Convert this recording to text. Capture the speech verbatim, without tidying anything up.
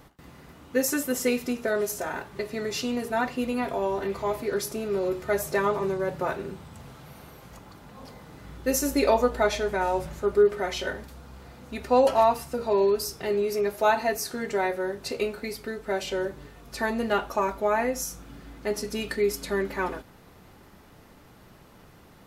This is the safety thermostat. If your machine is not heating at all in coffee or steam mode, press down on the red button. This is the overpressure valve for brew pressure. You pull off the hose and using a flathead screwdriver to increase brew pressure, turn the nut clockwise, and to decrease, turn counter.